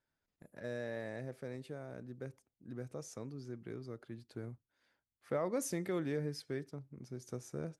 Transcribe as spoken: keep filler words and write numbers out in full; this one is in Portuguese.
É referente à liber- libertação dos hebreus, eu acredito eu. Foi algo assim que eu li a respeito, não sei se tá certo.